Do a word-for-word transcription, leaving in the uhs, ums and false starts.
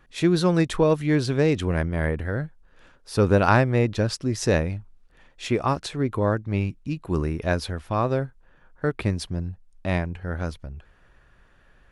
She was only twelve years of age when I married her, so that I may justly say, she ought to regard me equally as her father, her kinsman, and her husband.